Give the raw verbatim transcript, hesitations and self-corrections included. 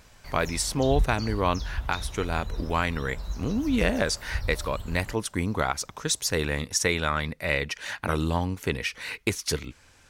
by the small family-run Astrolab Winery. Oh yes, it's got nettles, green grass, a crisp saline, saline edge and a long finish. It's delicious.